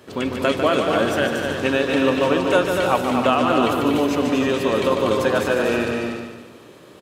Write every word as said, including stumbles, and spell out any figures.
Tal cual, en, el, en los noventa abundaban los full motion videos, sobre todo con el Sega C D.